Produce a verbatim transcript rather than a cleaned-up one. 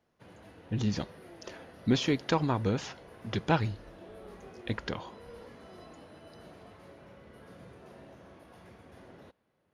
Lisant. Monsieur Hector Marbeuf, de Paris. Hector.